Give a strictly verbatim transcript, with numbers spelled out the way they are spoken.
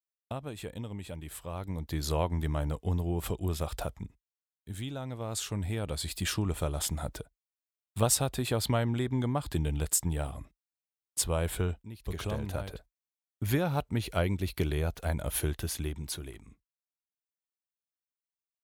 Aber ich erinnere mich an die Fragen und die Sorgen, die meine Unruhe verursacht hatten. Wie lange war es schon her, dass ich die Schule verlassen hatte? Was hatte ich aus meinem Leben gemacht in den letzten Jahren? Zweifel nicht gestellt hatte. Wer hat mich eigentlich gelehrt, ein erfülltes Leben zu leben?